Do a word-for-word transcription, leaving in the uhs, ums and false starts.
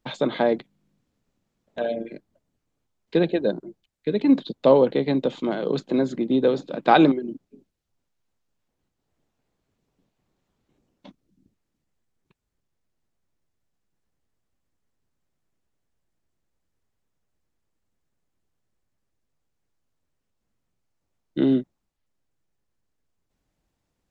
احسن حاجه. آه، كده كده كده كده انت بتتطور، كده كده انت في م- وسط ناس جديده، وسط اتعلم منهم. امم